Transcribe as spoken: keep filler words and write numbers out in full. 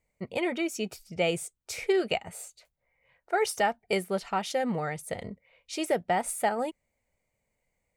and introduce you to today's two guests. First up is Latasha Morrison. She's a best-selling